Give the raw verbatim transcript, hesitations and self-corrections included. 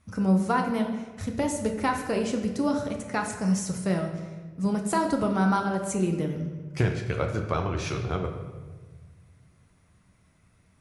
כמו וגנר, חיפש בקפקא איש הביטוח את קפקא הסופר, והוא מצא אותו במאמר על הצילינדרים. כן, שקראתי את זה פעם הראשונה.